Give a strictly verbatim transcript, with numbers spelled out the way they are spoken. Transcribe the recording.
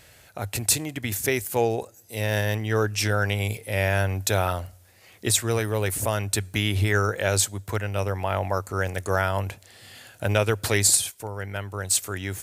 uh, continue to be faithful in your journey, and uh, it's really, really fun to be here as we put another mile marker in the ground, another place for remembrance for you